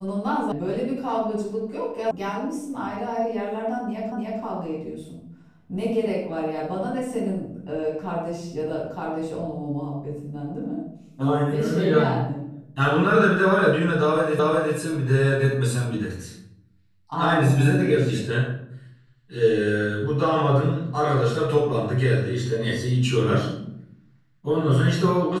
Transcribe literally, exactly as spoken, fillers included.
Ondan böyle bir kavgacılık yok ya. Gelmişsin ayrı ayrı yerlerden niye niye kavga ediyorsun? Ne gerek var yani? Bana ne senin e, kardeş ya da kardeşi olmama muhabbetinden değil mi? Aynen Ve öyle şey yani. yani. Yani bunlar da bir de var ya düğüne davet, davet etsen bir dert, etmesen bir dert. Aynısı Aynen bize de öyle geldi işte. yaşıyorum. Ee, bu damadın arkadaşlar toplandı geldi işte neyse içiyorlar. Ondan sonra işte o